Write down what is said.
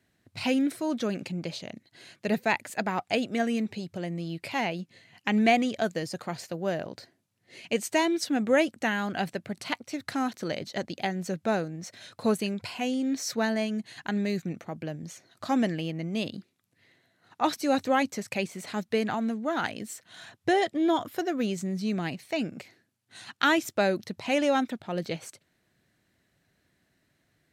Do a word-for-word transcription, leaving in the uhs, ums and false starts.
painful joint condition that affects about eight million people in the U K and many others across the world. It stems from a breakdown of the protective cartilage at the ends of bones, causing pain, swelling and movement problems, commonly in the knee. Osteoarthritis cases have been on the rise, but not for the reasons you might think. I spoke to paleoanthropologist